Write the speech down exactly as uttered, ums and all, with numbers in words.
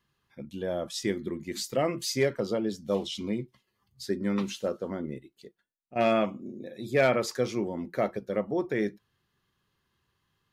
для всех других стран, все оказались должны Соединенным Штатам Америки. Я расскажу вам, как это работает.